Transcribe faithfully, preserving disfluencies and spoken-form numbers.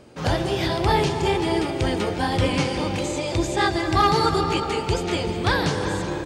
Barbie Hawaii tiene un nuevo pared, que se usa del modo que te guste más.